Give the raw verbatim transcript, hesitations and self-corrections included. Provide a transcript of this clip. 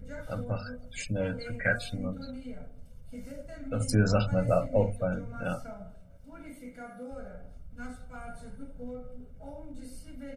einfach schnell zu catchen und dass diese Sachen halt auffallen. Ja.